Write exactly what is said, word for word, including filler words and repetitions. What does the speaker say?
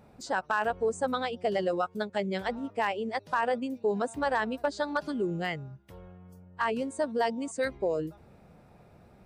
siya para po sa mga ikalalawak ng kanyang adhikain at para din po mas marami pa siyang matulungan. Ayon sa vlog ni Sir Paul,